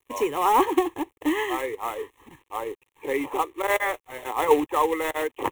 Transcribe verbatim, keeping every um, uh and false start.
住啦嘛。係係係，其實咧誒喺澳洲咧，全